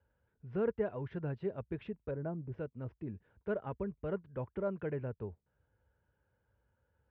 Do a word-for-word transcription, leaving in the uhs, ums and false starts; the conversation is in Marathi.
जर त्या औषधाचे अपेक्षित परिणाम दिसत नसतील तर आपण परत डॉक्टरांकडे जातो.